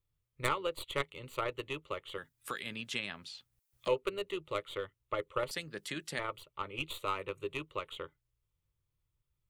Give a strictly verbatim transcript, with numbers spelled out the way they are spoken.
Now let's check inside the duplexer for any jams. Open the duplexer by pressing the two tabs on each side of the duplexer.